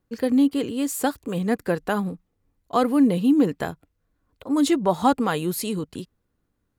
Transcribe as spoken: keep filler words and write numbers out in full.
کرنے کے لیے سخت محنت کرتا ہوں اور وہ نہیں ملتا تو مجھے بہت مایوسی ہوتی۔